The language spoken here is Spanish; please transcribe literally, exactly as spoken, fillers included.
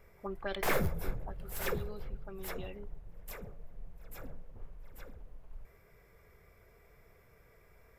contarte a tus amigos y familiares.